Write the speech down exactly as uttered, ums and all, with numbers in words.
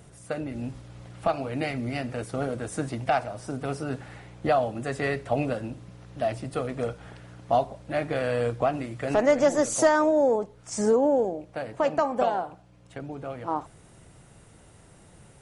森林范围内里面的所有的事情大小事，都是要我们这些同仁来去做一个保管那个管理跟。反正就是生物、植物，对，会动的，全部都有。哦